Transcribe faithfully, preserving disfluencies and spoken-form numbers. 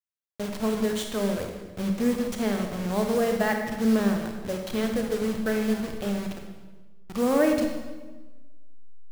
They told their story, and through the town and all the way back to the mountain, they chanted the refrain of the anthem. Glory to